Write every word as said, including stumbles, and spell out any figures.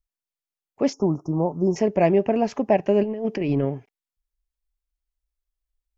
Quest'ultimo vinse il premio per la scoperta del neutrino.